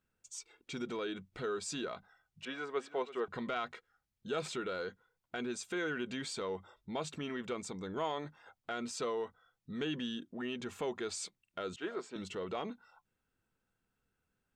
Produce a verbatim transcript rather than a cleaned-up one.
to the delayed parousia. Jesus was supposed to have come back yesterday, and his failure to do so must mean we've done something wrong, and so maybe we need to focus, as Jesus seems to have done,